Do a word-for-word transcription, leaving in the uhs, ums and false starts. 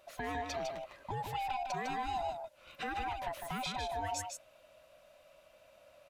Gentlemen, all for Doctor Who, having a professional voice.